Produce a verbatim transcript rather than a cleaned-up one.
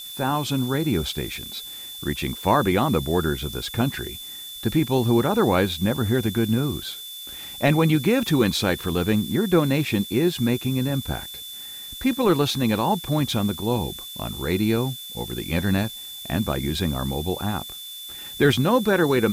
thousand radio stations, reaching far beyond the borders of this country, to people who would otherwise never hear the good news. And when you give to Insight for Living, your donation is making an impact. People are listening at all points on the globe, on radio, over the internet, and by using our mobile app. There's no better way to